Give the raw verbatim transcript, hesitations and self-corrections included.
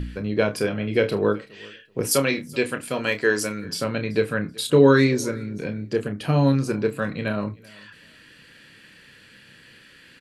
and you got to, I mean, you got to work with so many different filmmakers and so many different stories and, and different tones and different, you know,